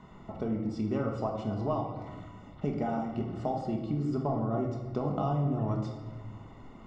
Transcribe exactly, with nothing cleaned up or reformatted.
Up there you can see their reflection as well. Hey guy, getting falsely accused is a bummer, right? Don't I know it?